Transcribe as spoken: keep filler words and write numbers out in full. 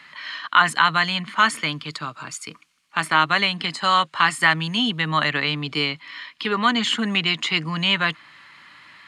از اولین فصل این کتاب هستیم. فصل اول این کتاب پس زمینه‌ای به ما ارائه میده که به ما نشون میده چگونه و